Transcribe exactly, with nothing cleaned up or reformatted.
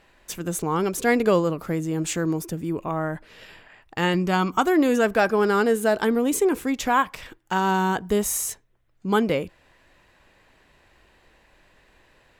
for this long. I'm starting to go a little crazy. I'm sure most of you are. And um, other news I've got going on is that I'm releasing a free track uh, this Monday.